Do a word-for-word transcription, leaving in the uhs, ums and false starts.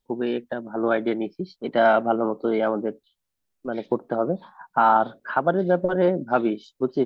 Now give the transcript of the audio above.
খুবই একটা ভালো আইডিয়া নিয়েছিস, এটা ভালো মতোই আমাদের মানে করতে হবে। আর খাবারের ব্যাপারে ভাবিস, বুঝছিস,